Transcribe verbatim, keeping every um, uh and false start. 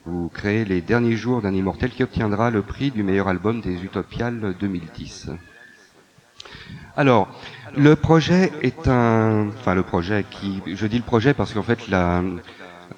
Vous créez Les Derniers Jours d'un Immortel qui obtiendra le prix du meilleur album des Utopiales deux mille dix. Alors, le projet est un... Enfin, le projet qui... Je dis le projet parce qu'en fait, la...